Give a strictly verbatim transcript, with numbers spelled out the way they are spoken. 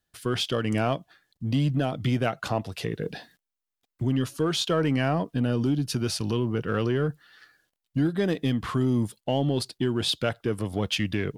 first starting out need not be that complicated. When you're first starting out, and I alluded to this a little bit earlier, you're going to improve almost irrespective of what you do.